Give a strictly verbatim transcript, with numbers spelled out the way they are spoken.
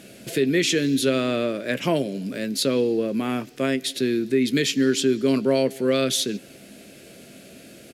in missions uh, at home. And so uh, my thanks to these missioners who've gone abroad for us. And